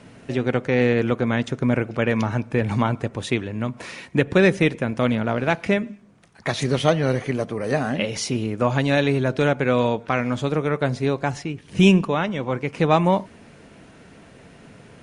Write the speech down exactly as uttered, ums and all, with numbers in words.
Yo creo que lo que me ha hecho que me recupere más antes, lo más antes posible, ¿no? Después decirte, Antonio, la verdad es que casi dos años de legislatura ya, ¿eh? eh sí, dos años de legislatura, pero para nosotros creo que han sido casi cinco años, porque es que vamos